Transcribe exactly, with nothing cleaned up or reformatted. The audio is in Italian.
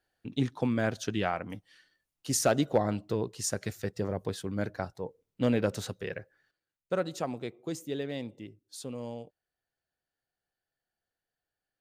il commercio di armi. Chissà di quanto, chissà che effetti avrà poi sul mercato, non è dato sapere. Però diciamo che questi elementi sono